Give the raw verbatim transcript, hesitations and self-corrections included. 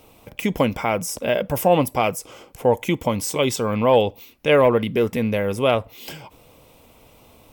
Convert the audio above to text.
cue point pads, uh, performance pads for cue point slicer and roll. They're already built in there as well.